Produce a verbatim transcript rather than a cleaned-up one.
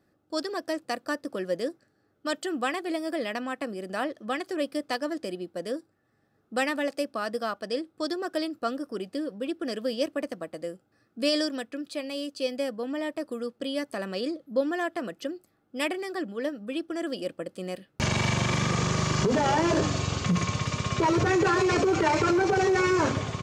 பொதுமக்கள் தற்காத்துக் கொள்வது மற்றும் வனவிலங்குகள் நடமாட்டம் இருந்தால் வனத்துறைக்கு தகவல் தெரிவிப்பது, வனவளத்தை பாதுகாப்பதில் பொதுமக்களின் பங்கு குறித்து விழிப்புணர்வு ஏற்படுத்தப்பட்டது. வேலூர் மற்றும் சென்னையைச் சேர்ந்த பொம்மலாட்ட குழு பிரியா தலைமையில் பொம்மலாட்ட மற்றும் நடனங்கள் மூலம் விழிப்புணர்வு ஏற்படுத்தினர்.